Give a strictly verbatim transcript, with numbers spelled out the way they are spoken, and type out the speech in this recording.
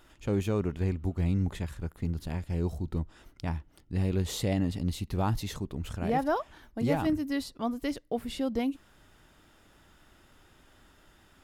sowieso door het hele boek heen moet ik zeggen dat ik vind dat ze eigenlijk heel goed om, ja, de hele scènes en de situaties goed omschrijft. Ja wel? Want ja. Jij vindt het dus, want het is officieel denk ik